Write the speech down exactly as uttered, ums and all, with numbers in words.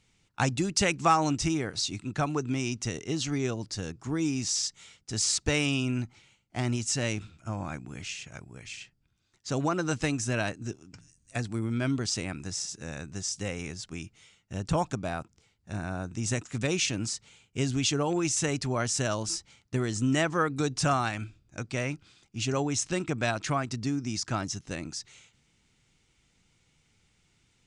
I do take volunteers. You can come with me to Israel, to Greece, to Spain. And he'd say, oh, I wish, I wish. So one of the things that I, the, as we remember, Sam, this uh, this day, as we uh, talk about uh, these excavations, is we should always say to ourselves, there is never a good time, okay? You should always think about trying to do these kinds of things.